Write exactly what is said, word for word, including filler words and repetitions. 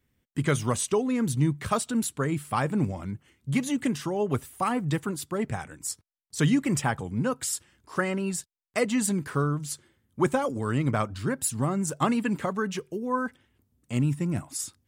Because Rust-Oleum's new Custom Spray five in one gives you control with five different spray patterns, so you can tackle nooks, crannies, edges, and curves without worrying about drips, runs, uneven coverage, or anything else.